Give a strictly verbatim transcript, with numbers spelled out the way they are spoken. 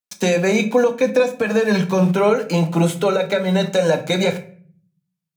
Este vehículo que tras perder el control incrustó la camioneta en la que viajaba